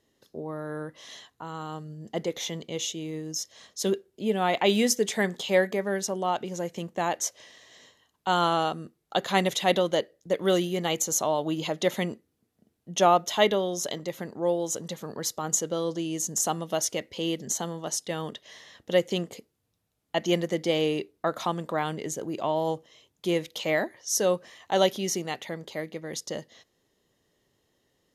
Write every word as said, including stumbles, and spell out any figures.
or um, addiction issues. So, you know, I, I use the term caregivers a lot because I think that's um, a kind of title that, that really unites us all. We have different job titles and different roles and different responsibilities, and some of us get paid and some of us don't. But I think at the end of the day, our common ground is that we all give care. So I like using that term caregivers to